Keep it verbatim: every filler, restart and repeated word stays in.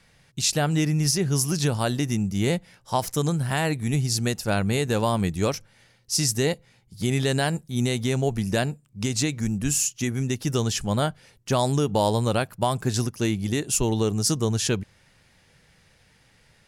İşlemlerinizi hızlıca halledin diye haftanın her günü hizmet vermeye devam ediyor. Siz de yenilenen I N G Mobil'den gece gündüz cebimdeki danışmana canlı bağlanarak bankacılıkla ilgili sorularınızı danışabilirsiniz.